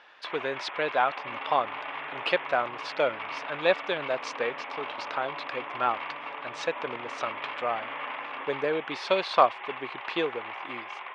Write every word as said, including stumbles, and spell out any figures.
were then spread out in the pond and kept down with stones, and left there in that state till it was time to take them out and set them in the sun to dry, when they would be so soft that we could peel them with ease.